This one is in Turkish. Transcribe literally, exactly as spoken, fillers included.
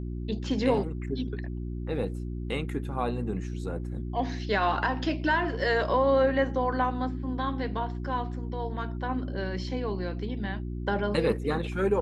İtici En olur değil kötü. mi? Evet. En kötü haline dönüşür zaten. Of ya, erkekler e, o öyle zorlanmasından ve baskı altında olmaktan e, şey oluyor değil mi? Daralıyor Evet, değil yani mi? şöyle